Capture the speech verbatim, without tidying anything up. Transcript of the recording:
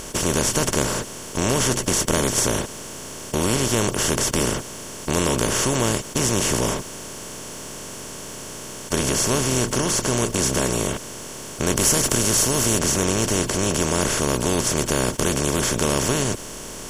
в недостатках может исправиться. Уильям Шекспир. Много шума из ничего. Предисловие к русскому изданию. Написать предисловие к знаменитой книге Маршала Голдсмита «Прыгни выше головы»